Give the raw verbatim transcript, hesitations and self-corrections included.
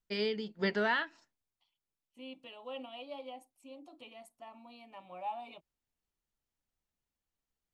Eric, ¿verdad? Sí, pero bueno, ella ya siento que ya está muy enamorada y